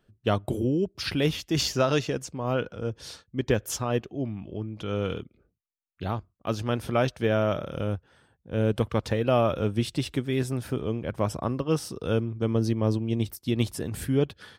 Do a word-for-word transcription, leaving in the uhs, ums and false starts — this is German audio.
ja, grob schlechtig, sage ich jetzt mal, äh, mit der Zeit um. Und äh, ja, also ich meine, vielleicht wäre äh, äh, Doktor Taylor äh, wichtig gewesen für irgendetwas anderes, ähm, wenn man sie mal so mir nichts, dir nichts entführt,